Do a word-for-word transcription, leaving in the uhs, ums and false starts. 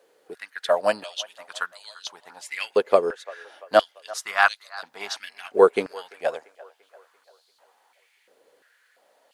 We think it's our windows, we think it's our doors, we think it's the outlet covers. No, it's the attic and the basement not working well together.